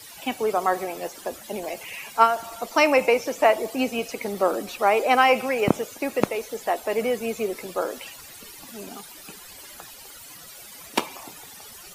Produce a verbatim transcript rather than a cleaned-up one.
I can't believe I'm arguing this, but anyway, uh, a plane wave basis set, it's easy to converge, right? And I agree, it's a stupid basis set, but it is easy to converge, you know.